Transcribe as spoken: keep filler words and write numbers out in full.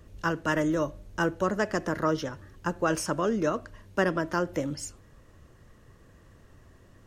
al Perelló, al port de Catarroja, a qualsevol lloc per a matar el temps.